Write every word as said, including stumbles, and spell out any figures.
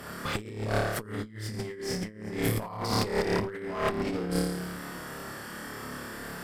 paid for years and years and years, and he fought to get the gray wine dealers